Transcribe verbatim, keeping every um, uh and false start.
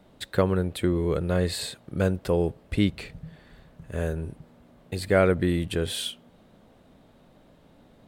He's coming into a nice mental peak, and he's got to be just